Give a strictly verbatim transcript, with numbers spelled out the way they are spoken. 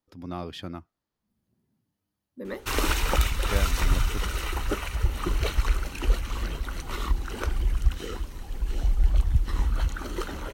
התמונה הראשונה. באמת? כן, זה מצחיק.